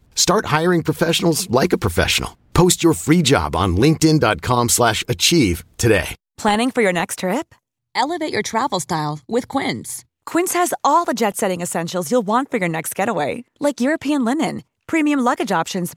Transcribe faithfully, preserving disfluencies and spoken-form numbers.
Start hiring professionals like a professional. Post your free job on linkedin dot com slash achieve today. Planning for your next trip? Elevate your travel style with Quince. Quince has all the jet-setting essentials you'll want for your next getaway, like European linen, premium luggage options,